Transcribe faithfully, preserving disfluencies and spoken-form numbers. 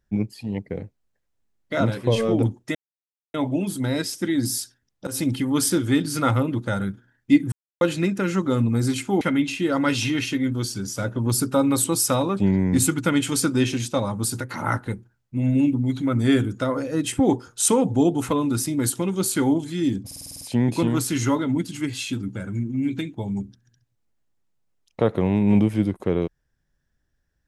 Muito sim, cara. Muito Cara, é, tipo, foda. tem alguns mestres, assim, que você vê eles narrando, cara, e pode nem estar jogando, mas é tipo, praticamente a magia chega em você, saca? Você tá na sua sala e Sim. subitamente você deixa de estar lá. Você tá, caraca, num mundo muito maneiro e tal. É, é, tipo, sou bobo falando assim, mas quando você ouve Sim, e quando sim. você joga é muito divertido, cara. Não, não tem como. Cara, eu não, não duvido, cara.